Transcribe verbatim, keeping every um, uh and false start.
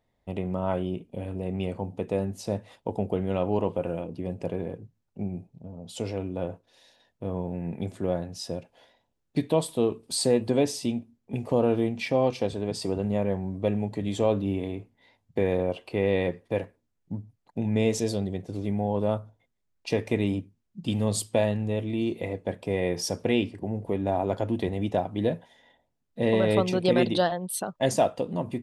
mai, ehm, le mie competenze o comunque il mio lavoro per diventare, mhmm, uhm, social, uhm, influencer. Piuttosto, se dovessi in incorrere in ciò, cioè se dovessi guadagnare un bel mucchio di soldi perché per u un mese son diventato di moda, cercherei di non spenderli, ehm, perché saprei che comunque la la caduta è inevitabile, Come ehm, fondo di cercherei di emergenza. esatto, no più